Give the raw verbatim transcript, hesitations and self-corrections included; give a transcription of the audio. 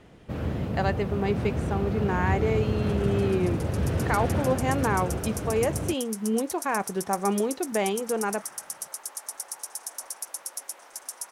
Ela teve uma infecção urinária e cálculo renal. E foi assim, muito rápido. Tava muito bem, do nada